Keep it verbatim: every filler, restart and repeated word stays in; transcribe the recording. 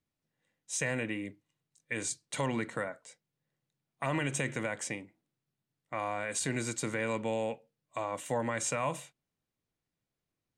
sanity is totally correct. I'm going to take the vaccine uh, as soon as it's available uh, for myself.